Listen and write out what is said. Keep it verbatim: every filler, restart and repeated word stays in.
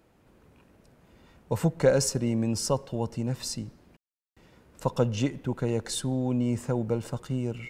وفك أسري من سطوة نفسي، فقد جئتك يكسوني ثوب الفقير،